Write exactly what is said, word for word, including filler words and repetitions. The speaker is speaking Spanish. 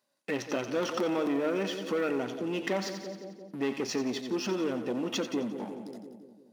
Estas dos comodidades fueron las únicas de que se dispuso durante mucho tiempo.